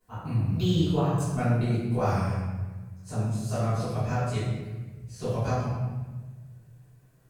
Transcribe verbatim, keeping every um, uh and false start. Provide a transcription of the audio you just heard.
ดีกว่ามันดีกว่าสำสำหรับสุขภาพจิตสุขภาพของ